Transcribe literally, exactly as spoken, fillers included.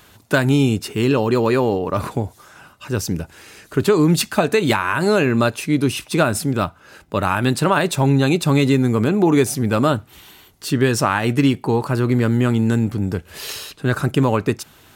적당히 제일 어려워요 라고 하셨습니다. 그렇죠. 음식할 때 양을 맞추기도 쉽지가 않습니다. 뭐 라면처럼 아예 정량이 정해져 있는 거면 모르겠습니다만 집에서 아이들이 있고 가족이 몇 명 있는 분들 저녁 한 끼 먹을 때